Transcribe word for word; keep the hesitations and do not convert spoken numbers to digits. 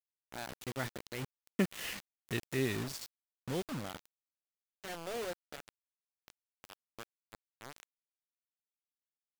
uh, geographically. It is Northern Ireland. Yeah, Northern.